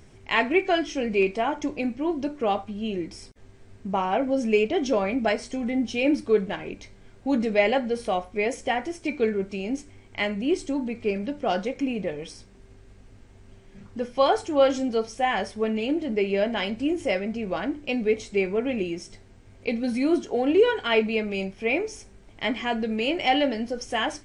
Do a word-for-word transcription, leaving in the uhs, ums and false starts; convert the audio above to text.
agricultural data to improve the crop yields. Barr was later joined by student James Goodnight, who developed the software's statistical routines, and these two became the project leaders. The first versions of S A S were named in the year nineteen seventy-one, in which they were released. It was used only on I B M mainframes and had the main elements of S A S